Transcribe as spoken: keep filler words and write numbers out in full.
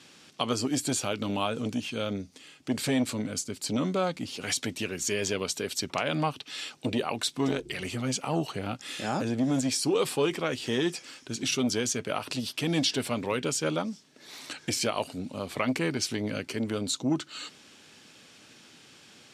Aber so ist es halt normal und ich ähm, bin Fan vom ersten F C Nürnberg. Ich respektiere sehr, sehr, was der F C Bayern macht und die Augsburger ehrlicherweise auch. Ja? Ja? Also wie man sich so erfolgreich hält, das ist schon sehr, sehr beachtlich. Ich kenne den Stefan Reuter sehr lang, ist ja auch ein äh, Franke, deswegen äh, kennen wir uns gut.